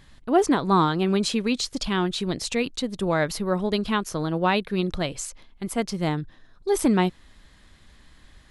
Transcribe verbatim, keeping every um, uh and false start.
It was not long, and when she reached the town, she went straight to the dwarves who were holding council in a wide green place, and said to them, "Listen, my